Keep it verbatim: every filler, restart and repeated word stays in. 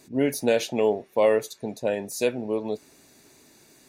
Roots National Forest contains seven wilderness